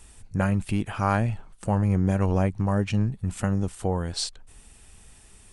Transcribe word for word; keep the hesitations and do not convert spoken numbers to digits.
nine feet high, forming a meadow-like margin in front of the forest.